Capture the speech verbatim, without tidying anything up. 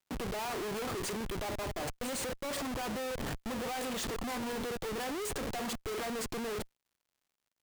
туда уехать или туда попасть. Если в прошлом году мы говорили, что к нам не идут программисты, потому что программисты